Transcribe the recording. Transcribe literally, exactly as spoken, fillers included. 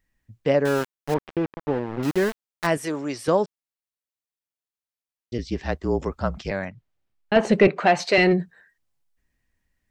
better, more capable leader as a result of you've had to overcome, Karen? That's a good question.